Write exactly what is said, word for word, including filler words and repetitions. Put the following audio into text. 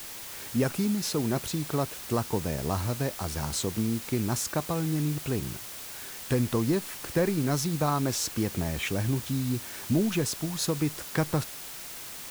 Jakými jsou například tlakové lahve a zásobníky na skapalněný plyn. Tento jev, který nazýváme zpětné šlehnutí, může způsobit katastrofu.